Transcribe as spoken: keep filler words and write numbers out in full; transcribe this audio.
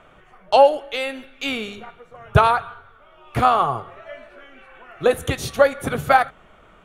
O N E dot com. Let's get straight to the fact.